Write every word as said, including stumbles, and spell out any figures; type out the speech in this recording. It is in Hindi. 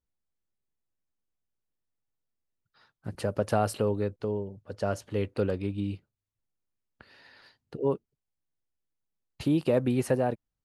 अच्छा, पचास लोग हैं तो पचास प्लेट तो लगेगी। तो ठीक है, बीस हजार